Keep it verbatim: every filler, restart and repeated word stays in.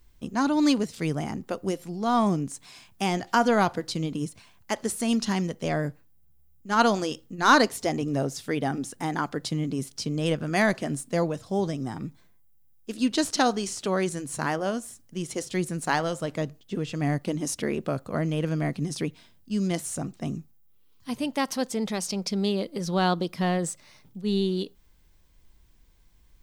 not only with free land, but with loans and other opportunities at the same time that they are not only not extending those freedoms and opportunities to Native Americans, they're withholding them. If you just tell these stories in silos, these histories in silos, like a Jewish American history book or a Native American history, you miss something. I think that's what's interesting to me as well, because we